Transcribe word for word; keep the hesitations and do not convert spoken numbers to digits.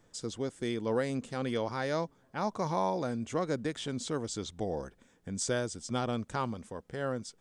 is with the Lorain County, Ohio Alcohol and Drug Addiction Services Board and says it's not uncommon for parents